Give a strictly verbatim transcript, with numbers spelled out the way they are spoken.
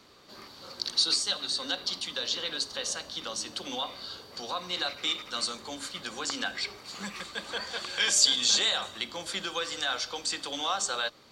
se sert de son aptitude à gérer le stress acquis dans ses tournois pour amener la paix dans un conflit de voisinage. S'il gère les conflits de voisinage comme ses tournois, ça va être